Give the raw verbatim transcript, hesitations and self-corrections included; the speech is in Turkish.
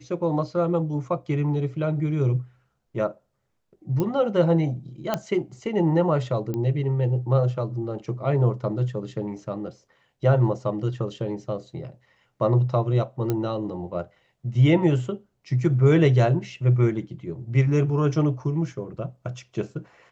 yüksek olmasına rağmen bu ufak gerilimleri falan görüyorum. Ya bunları da hani ya sen, senin ne maaş aldığın ne benim me- maaş aldığımdan çok aynı ortamda çalışan insanlarız. Yani masamda çalışan insansın yani. Bana bu tavrı yapmanın ne anlamı var diyemiyorsun. Çünkü böyle gelmiş ve böyle gidiyor. Birileri bu raconu kurmuş orada açıkçası.